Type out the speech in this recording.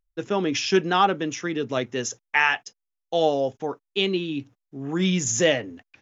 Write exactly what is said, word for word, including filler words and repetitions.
the filming should not have been treated like this at all for any reason.